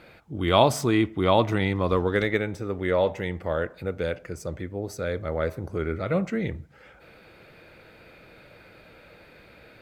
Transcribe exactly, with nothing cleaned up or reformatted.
We all sleep, we all dream, although we're going to get into the we all dream part in a bit, because some people will say, my wife included, I don't dream.